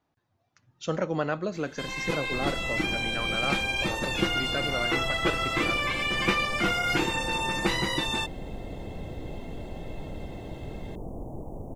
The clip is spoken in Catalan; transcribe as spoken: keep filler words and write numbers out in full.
Són recomanables l'exercici regular com caminar o nedar o altres activitats de baix impacte articular.